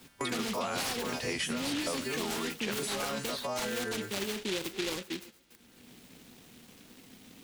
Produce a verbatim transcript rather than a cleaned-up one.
to the glass imitations of jewelry gemstones.